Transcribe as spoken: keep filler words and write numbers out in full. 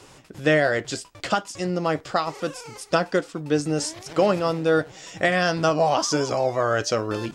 There, it just cuts into my profits. It's not good for business. It's going under, and the boss is over. It's a really